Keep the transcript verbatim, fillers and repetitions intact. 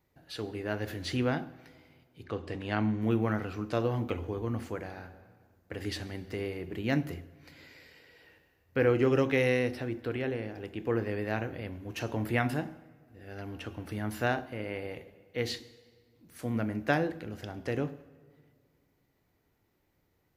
seguridad defensiva y que obtenía muy buenos resultados, aunque el juego no fuera precisamente brillante. Pero yo creo que esta victoria le, al equipo le debe dar eh, mucha confianza, le debe dar mucha confianza. Eh, es fundamental que los delanteros